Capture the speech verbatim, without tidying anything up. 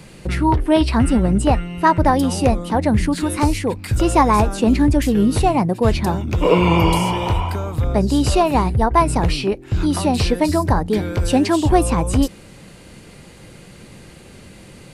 出 Ray 场景文件发布到易炫，调整输出参数。接下来全程就是云渲染的过程。本地渲染要半小时，易炫十分钟搞定，全程不会卡机。